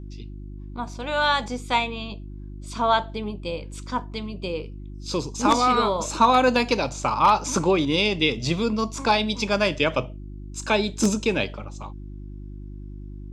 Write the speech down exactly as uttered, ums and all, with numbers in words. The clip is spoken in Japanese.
まあそれは実際に触ってみて使ってみて、そうそう、触触るだけだとさ、あすごいねで自分の使い道がないとやっぱ使い続けないからさ。